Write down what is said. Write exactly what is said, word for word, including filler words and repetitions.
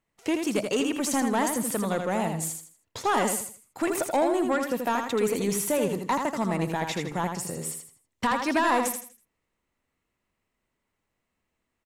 fifty to eighty percent less than similar brands. Plus, Quince only works with factories that use safe and ethical manufacturing practices. Pack your bags.